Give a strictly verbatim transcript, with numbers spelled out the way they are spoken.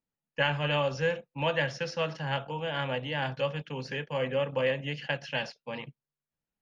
در حال حاضر ما در سه سال تحقق عملی اهداف توسعه پایدار باید یک خط رسم کنیم.